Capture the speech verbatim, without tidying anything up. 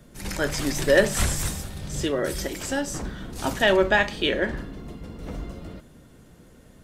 Let's use this. See where it takes us. Okay, we're back here.